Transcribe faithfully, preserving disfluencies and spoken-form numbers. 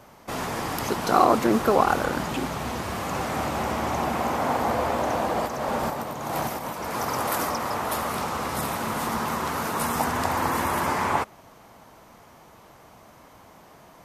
It's a tall drink of water.